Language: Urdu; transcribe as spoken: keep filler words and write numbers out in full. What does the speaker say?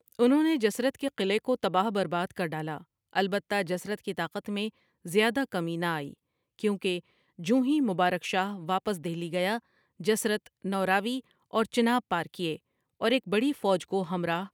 انہوں نے جسرت کے قلعے کو تباہ برباد کر ڈالا البتہ جسرت کی طاقت میں زیادہ کمی نہ آئی کیونکہ جوں ہی مبارک شاہ واپس دہلی گیا جسرت نوراوی اور چناب پار کئے اور ایک بڑی فوج کو ہمراہ